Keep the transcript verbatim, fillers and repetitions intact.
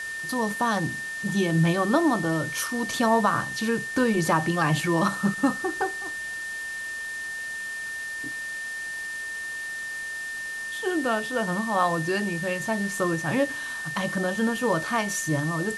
做饭也没有那么的出挑吧，就是对于嘉宾来说。是的，是的，很好啊，我觉得你可以下去搜一下，因为，哎，可能真的是我太闲了，我就